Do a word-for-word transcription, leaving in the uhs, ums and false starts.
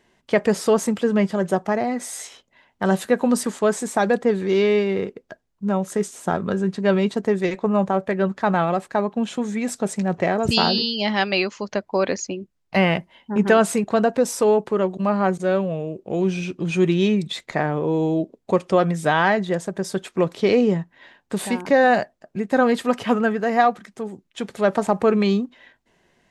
que a pessoa simplesmente ela desaparece. Ela fica como se fosse, sabe, a T V. Não sei se tu sabe, mas antigamente a T V, quando não tava pegando canal, ela ficava com um chuvisco assim na tela, sabe? Sim, aham, meio furta-cor, assim. É. Então, Uhum. assim, quando a pessoa, por alguma razão, ou, ou ju- jurídica, ou cortou a amizade, essa pessoa te bloqueia, tu Tá. fica literalmente bloqueado na vida real, porque tu, tipo, tu vai passar por mim.